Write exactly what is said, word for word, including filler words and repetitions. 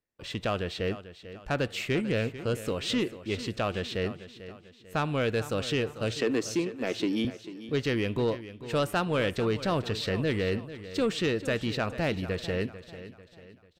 是照着神，他的全人和所事也是照着神。撒母耳的所事和神的心乃是一。为这缘故，说撒母耳这位照着神的人，就是在地上代理的神。